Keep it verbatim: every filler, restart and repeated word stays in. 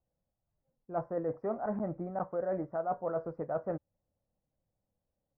La selección argentina fue realizada por la Sociedad Central.